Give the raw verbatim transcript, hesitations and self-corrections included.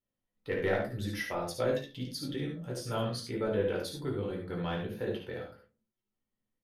Der Berg im Südschwarzwald dient zudem als Namensgeber der dazugehörigen Gemeinde Feldberg.